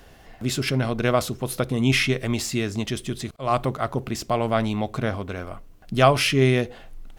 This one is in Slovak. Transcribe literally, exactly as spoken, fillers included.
vysušeného dreva sú podstatne nižšie emisie znečisťujúcich látok ako pri spaľovaní mokrého dreva. Ďalšie je